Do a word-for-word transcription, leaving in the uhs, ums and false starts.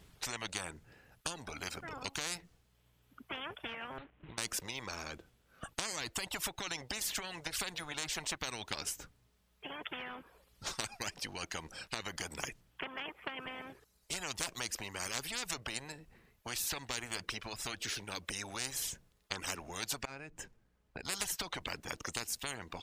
to them again. Unbelievable, okay? Thank you. Makes me mad. All right, thank you for calling. Be strong, defend your relationship at all cost. Thank you. All right, you're welcome. Have a good night. Good night, Simon. You know, that makes me mad. Have you ever been with somebody that people thought you should not be with and had words about it? Let's talk about that, because that's very important.